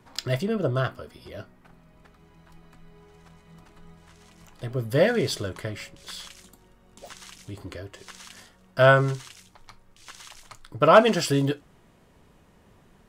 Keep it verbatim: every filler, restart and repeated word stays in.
Now, if you remember the map over here, there were various locations we can go to. Um, but I'm interested in